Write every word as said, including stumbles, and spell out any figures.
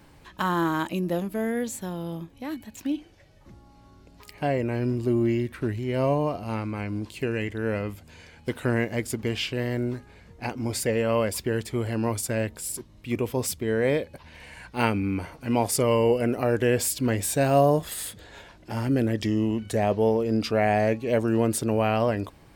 uh, in Denver. So yeah, that's me. Hi, and I'm Louis Trujillo. Um, I'm curator of the current exhibition at Museo Espiritu Hemerosex, Beautiful Spirit. Um, I'm also an artist myself, um, and I do dabble in drag every once in a while. And